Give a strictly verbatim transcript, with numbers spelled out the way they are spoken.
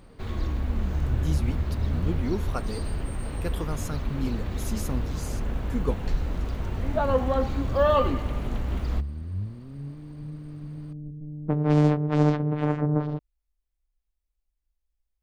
dix-huit rue du Haut-Fradet, quatre-vingt-cinq mille six cent dix Cugand. You gotta rush too early.